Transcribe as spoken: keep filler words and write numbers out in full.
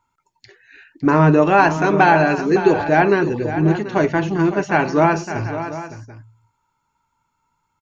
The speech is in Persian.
محمد آقا اصلا بعد از ازدواج دختر نداره، اونا که طایفشون همه پسرزا هستن.